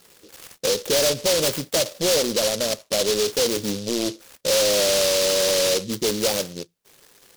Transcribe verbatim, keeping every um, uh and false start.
eh, che era un po' una città fuori dalla mappa delle serie tv eh, di quegli anni.